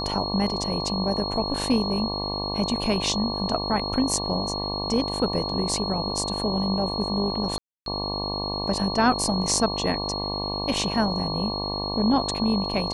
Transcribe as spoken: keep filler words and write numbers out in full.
to help meditating whether proper feeling, education and upright principles did forbid Lucy Roberts to fall in love with Lord Lufton. But her doubts on this subject, if she held any, were not communicated